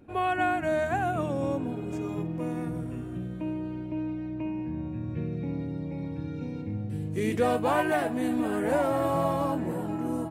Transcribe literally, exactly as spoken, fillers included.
Ìdọ̀bálẹ̀ mi mọ̀ rẹ́ o.